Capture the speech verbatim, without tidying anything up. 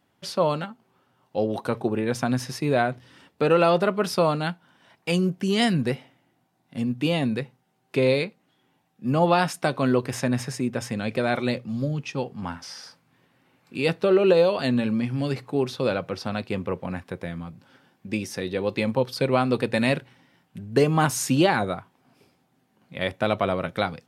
persona o busca cubrir esa necesidad, pero la otra persona entiende, entiende que no basta con lo que se necesita, sino hay que darle mucho más. Y esto lo leo en el mismo discurso de la persona quien propone este tema. Dice, llevo tiempo observando que tener demasiada, y ahí está la palabra clave,